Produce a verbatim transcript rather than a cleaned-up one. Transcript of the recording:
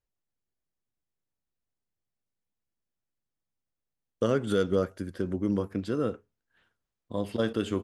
Daha güzel bir aktivite bugün bakınca da. Half-Life da çok